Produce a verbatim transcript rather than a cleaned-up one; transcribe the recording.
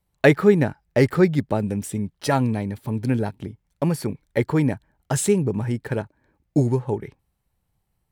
ꯑꯩꯈꯣꯏꯅ ꯑꯩꯈꯣꯏꯒꯤ ꯄꯥꯟꯗꯝꯁꯤꯡ ꯆꯥꯡ ꯅꯥꯏꯅ ꯐꯪꯗꯨꯅ ꯂꯥꯛꯂꯤ, ꯑꯃꯁꯨꯡ ꯑꯩꯈꯣꯏꯅ ꯑꯁꯦꯡꯕ ꯃꯍꯩ ꯈꯔ ꯎꯕ ꯍꯧꯔꯦ꯫